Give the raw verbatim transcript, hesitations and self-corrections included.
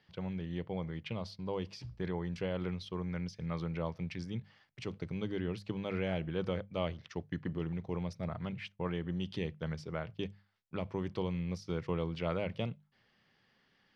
Antrenmanı da iyi yapamadığı için aslında o eksikleri, oyuncu ayarlarının sorunlarını senin az önce altını çizdiğin birçok takımda görüyoruz ki bunlar Real bile da, dahil. Çok büyük bir bölümünü korumasına rağmen işte oraya bir Miki eklemesi belki, Laprovitola'nın nasıl rol alacağı derken